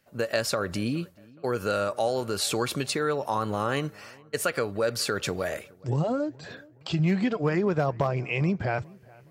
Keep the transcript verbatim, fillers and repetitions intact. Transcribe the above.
the S R D or the all of the source material online, it's like a web search away. What? Can you get away without buying any path